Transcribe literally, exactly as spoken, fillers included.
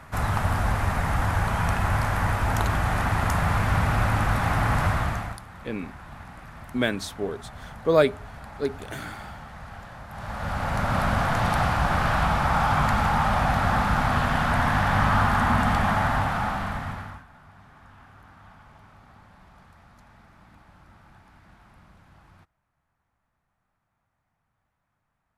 in men's sports. But like like